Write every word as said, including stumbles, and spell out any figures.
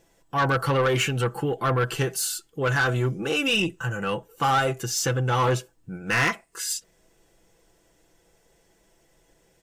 armor colorations or cool armor kits, what have you, maybe, I don't know, five to seven dollars max.